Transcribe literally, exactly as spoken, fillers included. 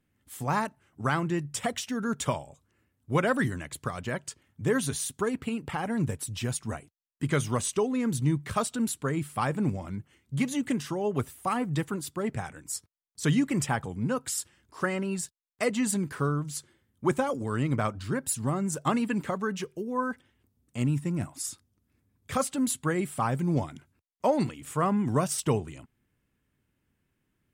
Flat, rounded, textured, or tall. Whatever your next project, there's a spray paint pattern that's just right. Because Rust-Oleum's new Custom Spray five in one gives you control with five different spray patterns. So you can tackle nooks, crannies, edges, and curves without worrying about drips, runs, uneven coverage, or anything else. Custom Spray five in one. Only from Rust-Oleum.